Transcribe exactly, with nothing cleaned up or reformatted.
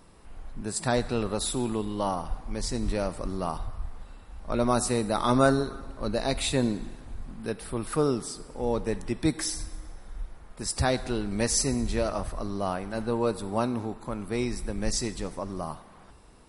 This title, Rasulullah, Messenger of Allah. Ulama say the amal or the action that fulfills or that depicts this title, Messenger of Allah. In other words, one who conveys the message of Allah.